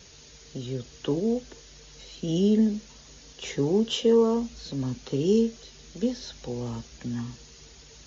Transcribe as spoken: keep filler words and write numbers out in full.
ютуб фильм чучело смотреть бесплатно